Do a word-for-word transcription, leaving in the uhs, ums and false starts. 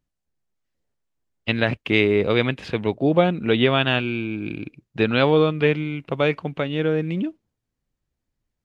en las que obviamente se preocupan, lo llevan al de nuevo donde el papá del compañero del niño